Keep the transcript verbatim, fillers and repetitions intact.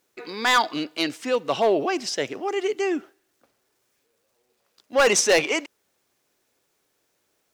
mountain and filled the hole. Wait a second. What did it do? Wait a second. It